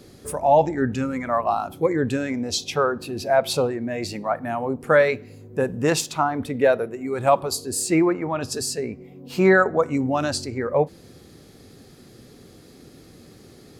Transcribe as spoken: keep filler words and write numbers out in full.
for all that you're doing in our lives. What you're doing in this church is absolutely amazing right now. We pray that this time together, that you would help us to see what you want us to see, hear what you want us to hear. Open